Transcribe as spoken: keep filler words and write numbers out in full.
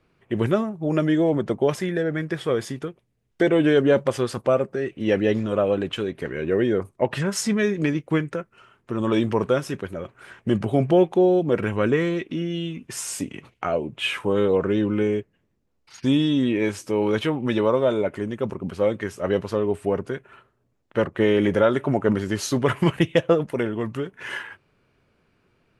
Y pues nada, un amigo me tocó así levemente suavecito, pero yo ya había pasado esa parte y había ignorado el hecho de que había llovido. O quizás sí me, me di cuenta, pero no le di importancia y pues nada. Me empujó un poco, me resbalé y sí, ouch, fue horrible. Sí, esto, de hecho me llevaron a la clínica porque pensaban que había pasado algo fuerte, porque literal es como que me sentí súper mareado por el golpe.